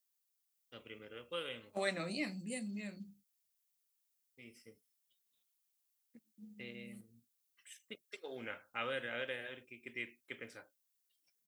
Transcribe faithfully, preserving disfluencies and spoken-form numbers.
O sea, primero después vemos. Bueno, bien, bien, bien. Sí, sí. Eh, tengo una. A ver, a ver, a ver qué, qué, te, qué pensás.